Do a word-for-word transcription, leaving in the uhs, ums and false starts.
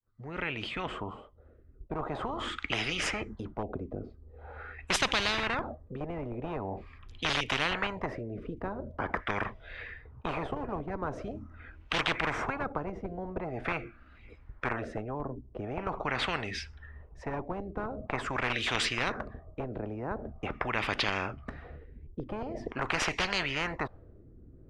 muy religiosos. Pero Jesús les dice hipócritas. Esta palabra viene del griego y literalmente significa actor. Y Jesús los llama así porque por fuera parecen hombres de fe, pero el Señor, que ve en los corazones, se da cuenta que su religiosidad en realidad es pura fachada. ¿Y qué es lo que hace tan evidente